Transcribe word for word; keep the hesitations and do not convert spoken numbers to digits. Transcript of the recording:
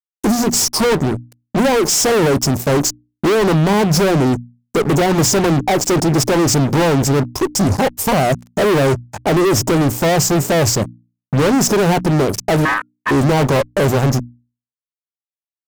It is extraordinary. We are accelerating, folks. We are on a mad journey that began with someone accidentally discovering some bronze in a pretty hot fire, anyway, and it is getting faster and faster. What is going to happen next? And we've now got over one hundred